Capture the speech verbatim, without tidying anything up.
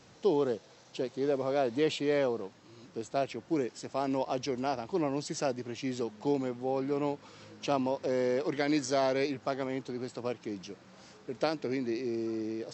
cioè che io devo pagare dieci euro per starci, oppure se fanno a giornata, ancora non si sa di preciso come vogliono, diciamo, eh, organizzare il pagamento di questo parcheggio. Pertanto quindi eh,